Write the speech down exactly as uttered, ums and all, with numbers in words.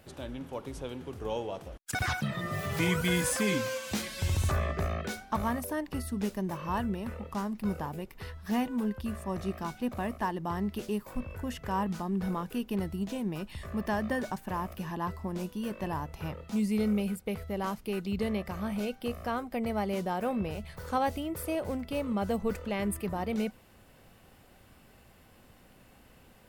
Nineteen forty seven को draw हुआ था। बीबीसी। अफगानिस्तान के सूबे कंदहार में हुकाम के मुताबिक गैर मुल्की फौजी काफिले पर तालिबान के एक खुदकुशकार बम धमाके के नतीजे में मुतअद्दिद अफराद के हलाक होने की इत्तलात है। न्यूजीलैंड में हिज़्ब इख्तिलाफ के लीडर ने कहा है कि काम करने वाले इदारों में खवातीन से उनके मदरहुड प्लान्स के बारे में